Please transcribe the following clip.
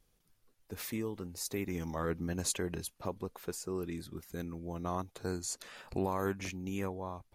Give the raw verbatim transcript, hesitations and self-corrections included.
The field and stadium are administered as public facilities within Oneonta's large Neowah